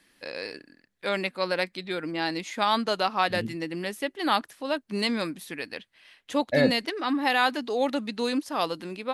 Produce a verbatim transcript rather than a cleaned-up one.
e, örnek olarak gidiyorum yani. Şu anda da Hı hala hı. dinledim. Led Zeppelin aktif olarak dinlemiyorum bir süredir. Çok Evet. dinledim ama herhalde de orada bir doyum sağladım gibi.